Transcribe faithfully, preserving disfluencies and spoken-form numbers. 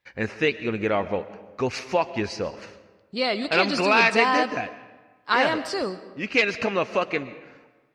and think you're going to get our vote. Go fuck yourself. Yeah, you can't just do a dab. And I'm glad they did that. I yeah. am too. You can't just come to a fucking